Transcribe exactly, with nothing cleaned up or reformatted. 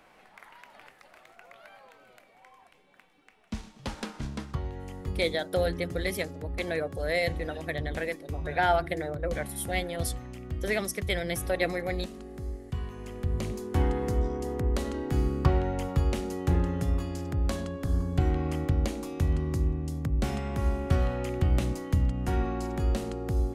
Que ella todo el tiempo le decían como que no iba a poder, que una mujer en el reggaetón no pegaba, que no iba a lograr sus sueños. Entonces digamos que tiene una historia muy bonita.